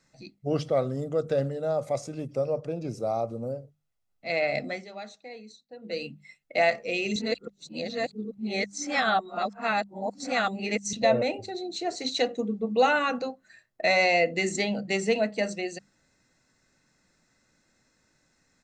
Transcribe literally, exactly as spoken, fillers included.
Que- Posto à língua termina facilitando o aprendizado, né? É, mas eu acho que é isso também. É, é eles não conheciam. É, Antigamente a gente assistia tudo dublado, é, desenho, desenho aqui às vezes